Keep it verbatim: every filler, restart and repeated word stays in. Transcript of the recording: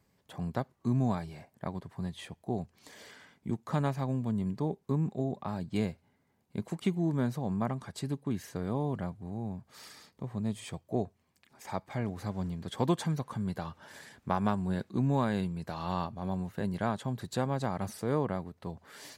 정답 음오아예 라고도 보내주셨고 육일사공번님도 음오아예 쿠키 구우면서 엄마랑 같이 듣고 있어요 라고 또 보내주셨고 사팔오사번님도 저도 참석합니다. 마마무의 음오아예입니다. 마마무 팬이라 처음 듣자마자 알았어요 라고 또